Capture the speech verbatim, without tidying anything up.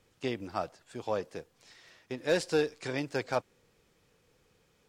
gegeben hat für heute. In erster Korinther Kapitel